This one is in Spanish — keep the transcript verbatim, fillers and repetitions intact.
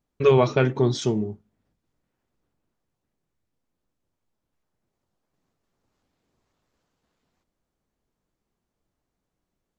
baja el consumo.